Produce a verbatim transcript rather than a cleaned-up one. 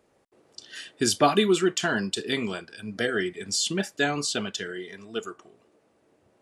His body was returned to England and buried in Smithdown Cemetery in Liverpool.